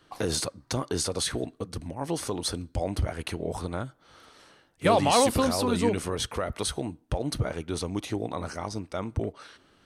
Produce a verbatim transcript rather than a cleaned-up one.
Is dat, dat, is dat is gewoon... De Marvel-films zijn bandwerk geworden, hè? Ja, Marvel-films sowieso. Universe crap, dat is gewoon bandwerk. Dus dat moet gewoon aan een razend tempo...